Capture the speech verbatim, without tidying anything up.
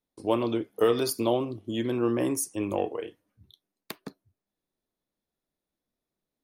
It is one of the earliest known human remains in Norway.